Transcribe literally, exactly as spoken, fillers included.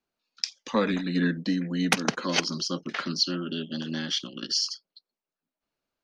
Party leader De Wever calls himself a conservative and a nationalist.